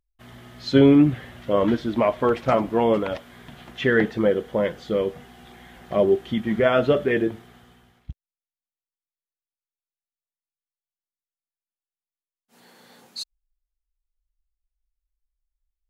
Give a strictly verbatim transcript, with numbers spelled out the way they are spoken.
soon. Um, this is my first time growing a cherry tomato plant, so I will keep you guys updated.